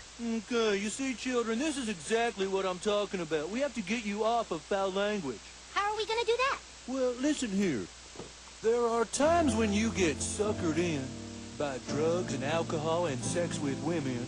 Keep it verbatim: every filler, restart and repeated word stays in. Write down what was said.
Okay, you see, children, this is exactly what I'm talking about. We have to get you off of foul language. How are we gonna do that? Well, listen here. There are times when you get suckered in by drugs and alcohol and sex with women.